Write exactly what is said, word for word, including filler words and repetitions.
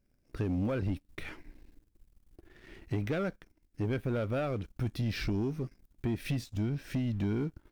très moilhique. Et Galak, et veut faire la var de petit chauve, p fils de, fille de,